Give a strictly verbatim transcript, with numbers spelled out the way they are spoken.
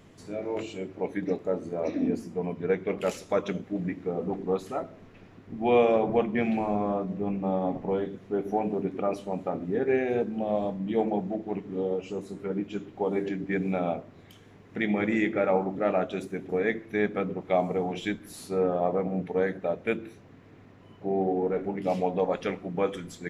Și profit de ocazia, este domnul director, ca să facem public lucrul ăsta. Vă vorbim de un proiect pe fonduri transfrontaliere. Eu mă bucur și o să felicit colegii din primărie care au lucrat la aceste proiecte, pentru că am reușit să avem un proiect atât cu Republica Moldova, cel cu Bălți, despre